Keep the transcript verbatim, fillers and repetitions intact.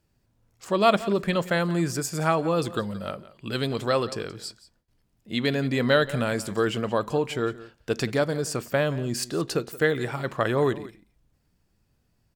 For a lot of Filipino families, this is how it was growing up, living with relatives. Even in the Americanized version of our culture, the togetherness of families still took fairly high priority.